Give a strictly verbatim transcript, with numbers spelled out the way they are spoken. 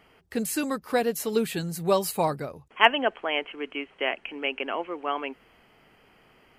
Consumer Credit Solutions, Wells Fargo. Having a plan to reduce debt can make an overwhelming